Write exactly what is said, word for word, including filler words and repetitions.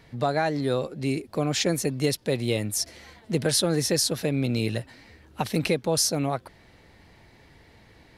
Bagaglio di conoscenze e di esperienze di persone di sesso femminile affinché possano